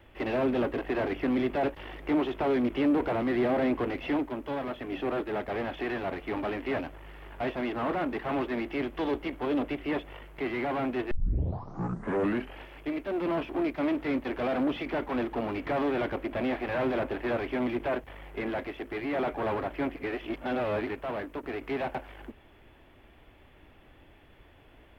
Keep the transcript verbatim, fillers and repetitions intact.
general de la tercera región militar, que hemos estado emitiendo cada media hora en conexión con todas las emisoras de la cadena SER en la región valenciana. A esa misma hora dejamos de emitir todo tipo de noticias que llegaban desde... limitándonos únicamente a intercalar música con el comunicado de la Capitanía General de la Tercera Región Militar, en la que se pedía la colaboración que decretaba el toque de queda